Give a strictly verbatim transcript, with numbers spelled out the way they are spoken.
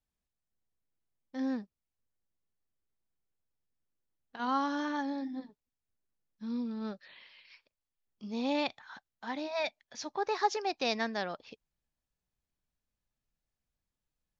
うん。ああ、うんうん。うんうん。ねえ、ああれ、そこで初めて、なんだろう、ひ